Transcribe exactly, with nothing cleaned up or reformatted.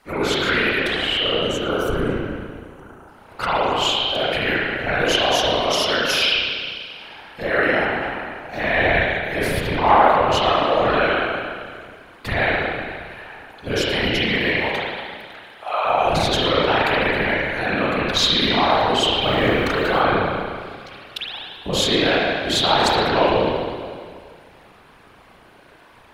was created as earthly. College up here is also a search area, and if the articles are more than ten, there's paging enabled. Uh, let's just go back in again and look at the C D articles. When you click on it, we'll see that besides the global